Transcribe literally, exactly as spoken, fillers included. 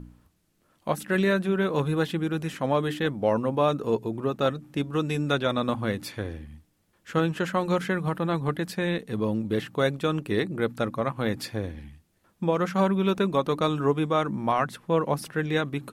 Australia জুড়ে অভিবাসী বিরোধী সমাবেশে বর্ণবাদ ও উগ্রতার তীব্র নিন্দা জানানো হয়েছে। সহিংস সংঘর্ষের ঘটনা ঘটেছে এবং বেশ কয়েকজনকে গ্রেপ্তার করা হয়েছে। বড় শহরগুলোতে গতকাল রবিবার মার্চ ফর অস্ট্রেলিয়া বিক্ষোভ